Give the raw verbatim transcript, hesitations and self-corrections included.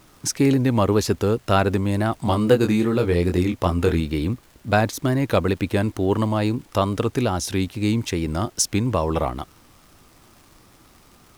സ്കെയിലിന്റെ മറുവശത്ത്, താരതമ്യേന മന്ദഗതിയിലുള്ള വേഗതയിൽ പന്തെറിയുകയും ബാറ്റ്സ്മാനെ കബളിപ്പിക്കാൻ പൂർണ്ണമായും തന്ത്രത്തിൽ ആശ്രയിക്കുകയും ചെയ്യുന്ന സ്പിൻ ബൗളറാണ്.